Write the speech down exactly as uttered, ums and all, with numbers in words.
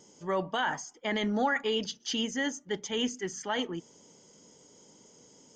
robust, and in more aged cheeses the taste is slightly